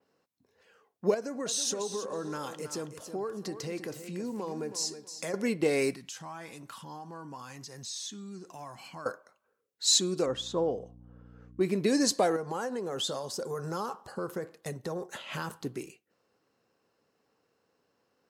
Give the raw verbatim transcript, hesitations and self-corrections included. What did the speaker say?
Whether we're sober or not, it's important to take a few moments every day to try and calm our minds and soothe our heart, soothe our soul. We can do this by reminding ourselves that we're not perfect and don't have to be.